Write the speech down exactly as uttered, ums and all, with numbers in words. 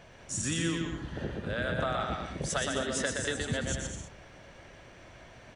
Zio, é, tá saindo ali setecentos metros